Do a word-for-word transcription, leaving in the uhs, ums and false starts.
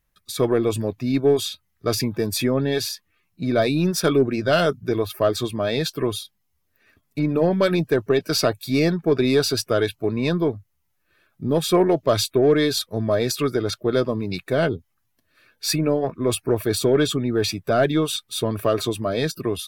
sobre los motivos, las intenciones y la insalubridad de los falsos maestros. Y no malinterpretes a quién podrías estar exponiendo. No solo pastores o maestros de la escuela dominical, sino los profesores universitarios son falsos maestros.